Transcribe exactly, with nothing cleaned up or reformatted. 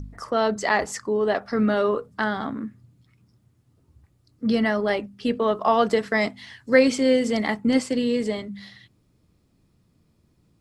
clubs at school that promote, um, you know, like people of all different races and ethnicities and